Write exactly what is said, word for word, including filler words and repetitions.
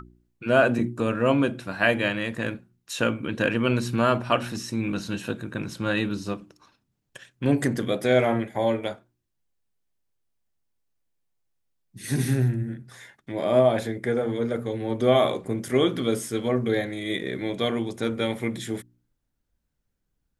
لا دي اتكرمت في حاجة يعني، هي كانت شاب تقريبا اسمها بحرف السين، بس مش فاكر كان اسمها ايه بالظبط. ممكن تبقى طايرة عن الحوار ده. اه عشان كده بقول لك هو موضوع كنترولد، بس برضه يعني موضوع الروبوتات ده المفروض يشوف.